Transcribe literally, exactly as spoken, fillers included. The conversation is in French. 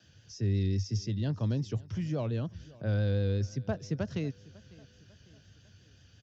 C'est ces liens quand même sur plusieurs liens. Euh, c'est pas, c'est pas très...